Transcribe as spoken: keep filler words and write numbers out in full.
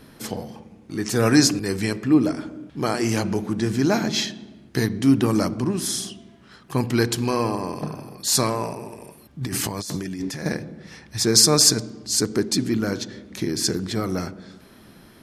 Fort. Les terroristes ne viennent plus là. Mais il y a beaucoup de villages perdus dans la brousse, complètement sans défense militaire. Et c'est sans ce, ce petit village que ces gens-là